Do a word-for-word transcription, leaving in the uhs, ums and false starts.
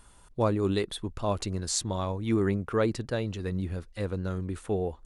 While your lips were parting in a smile, you were in greater danger than you have ever known before.